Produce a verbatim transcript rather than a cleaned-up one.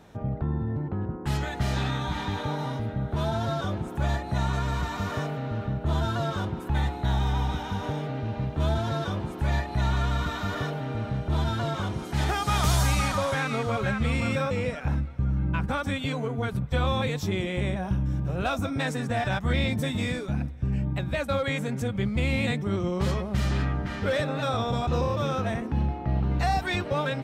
I come to you with words of joy and cheer. Love's the message that I bring to you, and there's no reason to be mean and cruel. Spread love all over and every woman